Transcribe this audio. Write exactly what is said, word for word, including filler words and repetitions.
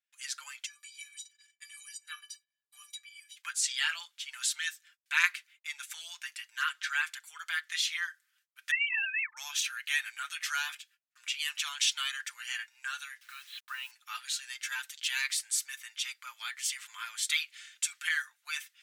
is going to be used and who is not going to be used. But Seattle, Geno Smith, back in the fold. They did not draft a quarterback this year, but they had a roster again, another draft from G M John Schneider to had another good spring. Obviously, they drafted Jackson Smith and Jigba, wide receiver from Ohio State, to pair with